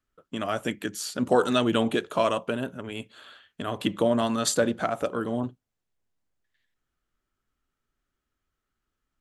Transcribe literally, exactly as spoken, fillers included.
you know, I think it's important that we don't get caught up in it and we, you know, keep going on the steady path that we're going.